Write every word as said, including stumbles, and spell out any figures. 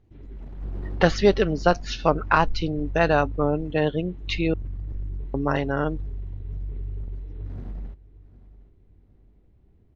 Das wird im Satz von Artin Wedderburn der Ringtheorie verallgemeinert.